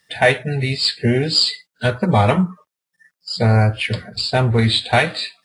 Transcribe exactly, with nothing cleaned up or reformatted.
tighten these screws at the bottom so that your assembly is tight.